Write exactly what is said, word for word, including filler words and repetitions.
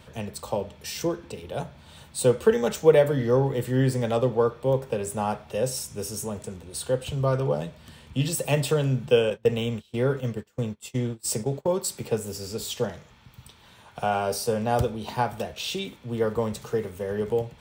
and it's called Short Data. So pretty much whatever you're, if you're using another workbook that is not this, this is linked in the description, by the way, you just enter in the, the name here in between two single quotes because this is a string. Uh, so now that we have that sheet, we are going to create a variable.